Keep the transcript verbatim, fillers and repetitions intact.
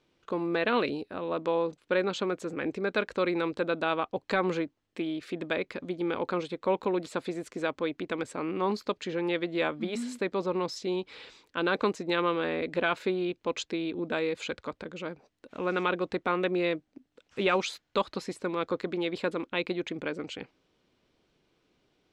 merali, lebo prenašame cez Mentimeter, ktorý nám teda dáva okamžitý feedback. Vidíme okamžite, koľko ľudí sa fyzicky zapojí. Pýtame sa non-stop, čiže nevedia výjsť mm. z tej pozornosti. A na konci dňa máme grafy, počty, údaje, všetko. Takže len na margo tej pandémie ja už z tohto systému ako keby nevychádzam, aj keď učím prezenčne.